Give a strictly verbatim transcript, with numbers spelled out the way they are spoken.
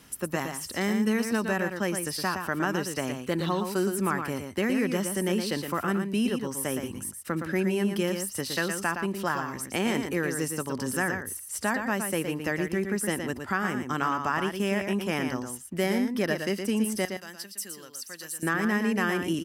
the best, and there's no better place to shop for Mother's Day than Whole Foods Market. They're your destination for unbeatable savings, from premium gifts to show-stopping flowers and irresistible desserts. Start by saving thirty-three percent with Prime on all body care and candles. Then get a fifteen-step bunch of tulips for just nine ninety-nine each.